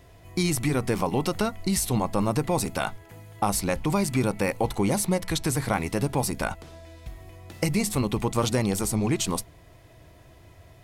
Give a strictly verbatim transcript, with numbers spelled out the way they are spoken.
И избирате валутата и сумата на депозита. А след това избирате от коя сметка ще захраните депозита. Единственото потвърждение за самоличност